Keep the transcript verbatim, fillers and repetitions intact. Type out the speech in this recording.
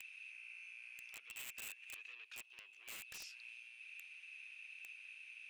I believe that within a couple of weeks,